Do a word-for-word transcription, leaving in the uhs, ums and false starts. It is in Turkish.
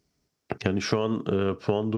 Yani şu an, eee, puan